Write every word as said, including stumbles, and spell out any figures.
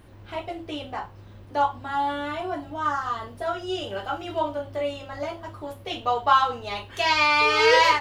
ให้เป็นธีมแบบดอกไม้หวานๆเจ้าหญิงแล้วก็มีวงดนตรีมาเล่นอะคูสติกเบาๆอย่างเงี้ยแก